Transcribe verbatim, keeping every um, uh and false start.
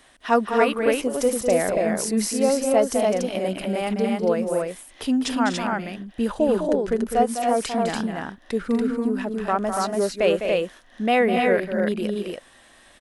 How great was his despair when Soussio said to him in a commanding voice, "King Charming, behold the Princess Troutina, to whom you have promised your faith. Marry her immediately."